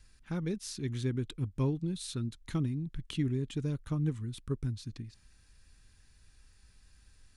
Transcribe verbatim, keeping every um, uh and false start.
Habits exhibit a boldness and cunning peculiar to their carnivorous propensities.